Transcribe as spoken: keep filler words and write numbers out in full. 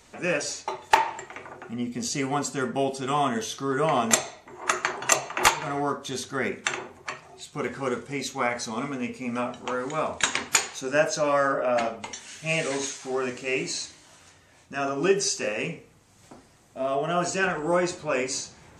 this, and you can see once they're bolted on or screwed on, they're going to work just great. Just put a coat of paste wax on them and they came out very well. So that's our uh, handles for the case. Now the lid stay. Uh, when I was down at Roy's place,